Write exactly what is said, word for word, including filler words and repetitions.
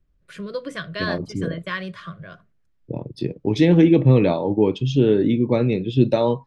什么都不想干，就了解。想在家里躺着。了解，我之前和一个朋友聊过，就是一个观点，就是当